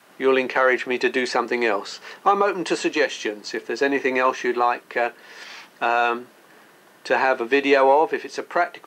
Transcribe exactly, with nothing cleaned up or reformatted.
you'll encourage me to do something else. I'm open to suggestions. If there's anything else you'd like uh, um, to have a video of, if it's a practical